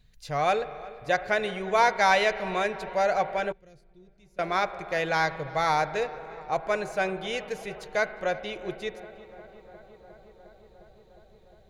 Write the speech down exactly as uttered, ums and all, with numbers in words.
छल जखन युवा गायक मंच पर अपन प्रस्तुति समाप्त कयलाक बाद अपन संगीत शिक्षकक प्रति उचित